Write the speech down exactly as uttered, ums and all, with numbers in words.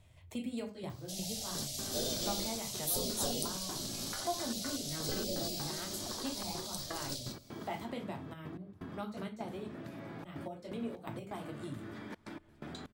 ที่พี่ยกตัวอย่างเรื่องนี้ให้ฟังเราแค่อยากจะเล่าให้ฟังว่าพวกคนผู้หญิงนำที่ดีนะที่แพ้ความไกลแต่ถ้าเป็นแบบนั้นน้องจะมั่นใจได้ยังไงอนาคตจะไม่มีโอกาสได้ไกลกันอีก